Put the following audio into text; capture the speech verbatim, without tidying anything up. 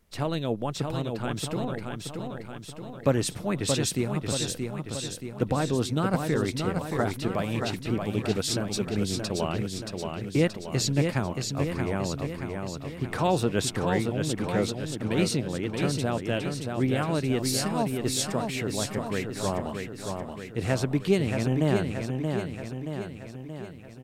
telling a once upon a time story. But his point is just the opposite. The Bible is not a fairy tale crafted by ancient people to give a sense of meaning to life. It is an account of reality. He calls it a story only because, amazingly, it turns out that reality itself is structured like a great drama. It has a beginning and an end.